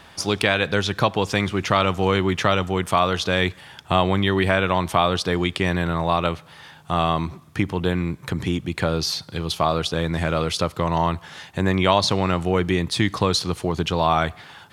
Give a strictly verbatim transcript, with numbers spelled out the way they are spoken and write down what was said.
look at it. There's a couple of things we try to avoid. We try to avoid Father's Day. Uh, one year we had it on Father's Day weekend, and a lot of um, people didn't compete because it was Father's Day and they had other stuff going on. And then you also want to avoid being too close to the fourth of July.